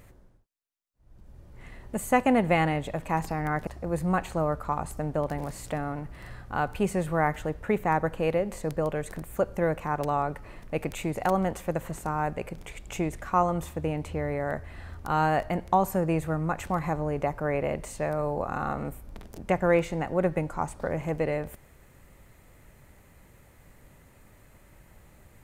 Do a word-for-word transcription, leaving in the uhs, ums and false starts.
The second advantage of cast iron architecture, it was much lower cost than building with stone. Uh, pieces were actually prefabricated, so builders could flip through a catalog. They could choose elements for the facade, they could choose columns for the interior, uh, and also these were much more heavily decorated, so um, decoration that would have been cost prohibitive.